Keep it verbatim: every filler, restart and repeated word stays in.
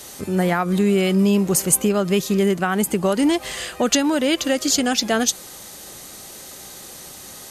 najavljuje Nimbus festival dve hiljade dvanaeste. godine. O čemu je reč, reći će naši današnji